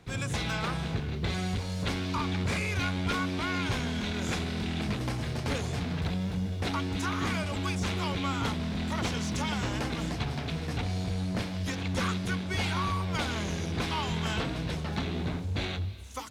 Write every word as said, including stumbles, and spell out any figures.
Listen now. I made up my mind. I'm tired of wasting all my precious time. You got to be all mine, all mine. Fuck